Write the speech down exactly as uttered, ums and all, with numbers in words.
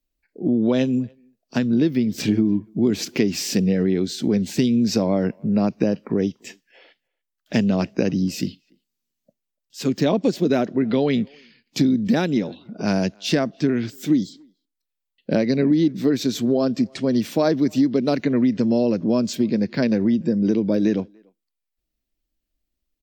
when I'm living through worst-case scenarios, when things are not that great and not that easy. So to help us with that, we're going to Daniel uh, chapter three. I'm going to read verses one to twenty-five with you, but not going to read them all at once. We're going to kind of read them little by little.